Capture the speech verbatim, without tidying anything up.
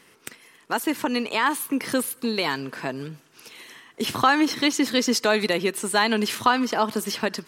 Was wir von den ersten Christen lernen können. Ich freue mich richtig, richtig doll, wieder hier zu sein und ich freue mich auch, dass ich heute